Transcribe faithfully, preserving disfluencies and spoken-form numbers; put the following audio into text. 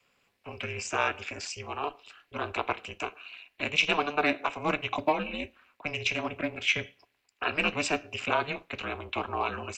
punto di vista difensivo, no? Durante la partita. Eh, decidiamo di andare a favore di Copolli, quindi decidiamo di prenderci almeno due set di Flavio, che troviamo intorno all'uno